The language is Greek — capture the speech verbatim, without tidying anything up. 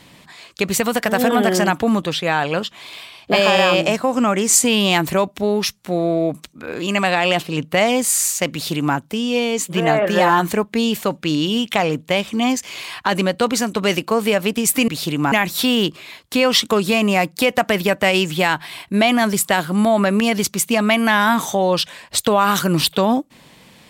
Και πιστεύω ότι θα καταφέρουμε mm. να τα ξαναπούμε ούτως ή άλλως. Ε, έχω γνωρίσει ανθρώπους που είναι μεγάλοι αθλητές, επιχειρηματίες, δυνατοί Βέβαια. άνθρωποι, ηθοποιοί, καλλιτέχνες. Αντιμετώπισαν τον παιδικό διαβήτη στην επιχειρηματική αρχή και ως οικογένεια και τα παιδιά τα ίδια, με έναν δισταγμό, με μία δυσπιστία, με ένα άγχος στο άγνωστο.